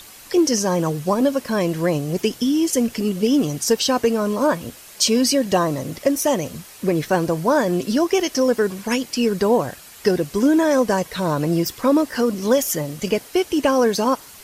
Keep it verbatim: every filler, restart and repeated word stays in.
You can design a one-of-a-kind ring with the ease and convenience of shopping online. Choose your diamond and setting. When you find the one, you'll get it delivered right to your door. Go to Blue Nile dot com and use promo code LISTEN to get fifty dollars off.